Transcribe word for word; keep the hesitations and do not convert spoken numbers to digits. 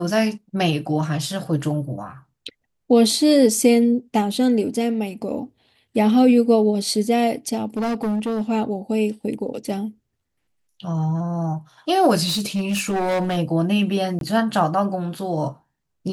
留在美国还是回中国啊？我是先打算留在美国，然后如果我实在找不到工作的话，我会回国这样。哦，因为我其实听说美国那边，你就算找到工作，你